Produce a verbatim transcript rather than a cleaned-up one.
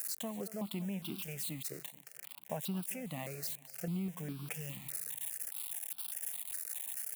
The style was not immediately suited, but in a few days a new groom came.